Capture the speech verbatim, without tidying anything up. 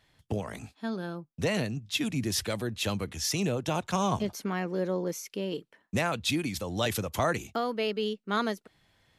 Boring. Hello. Then Judy discovered Chumba Casino dot com. It's my little escape. Now Judy's the life of the party. Oh, baby, mama's...